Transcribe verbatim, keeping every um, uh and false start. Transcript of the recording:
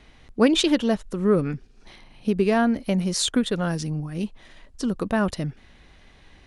When she had left the room, he began in his scrutinizing way to look about him.